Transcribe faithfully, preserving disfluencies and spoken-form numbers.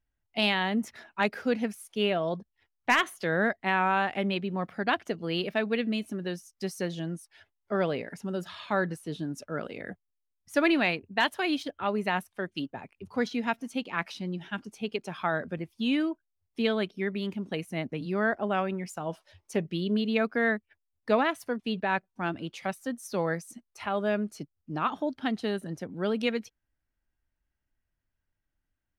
And I could have scaled faster, uh, and maybe more productively if I would have made some of those decisions earlier, some of those hard decisions earlier. So anyway, that's why you should always ask for feedback. Of course, you have to take action, you have to take it to heart. But if you feel like you're being complacent, that you're allowing yourself to be mediocre, go ask for feedback from a trusted source. Tell them to not hold punches and to really give it to